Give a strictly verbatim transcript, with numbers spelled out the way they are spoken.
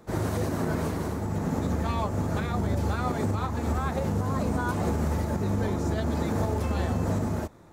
It's called Maui, Maui, Mahi, Mahi, Mahi, Mahi. It weighs seventy-four pounds.